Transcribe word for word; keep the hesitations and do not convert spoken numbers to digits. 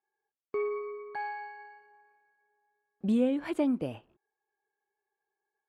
미엘 화장대